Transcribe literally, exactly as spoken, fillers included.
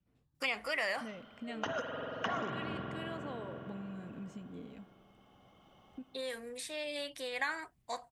그냥 끓여요? 네, 그냥 끓이, 끓여서 먹는 음식이에요. 이 음식이랑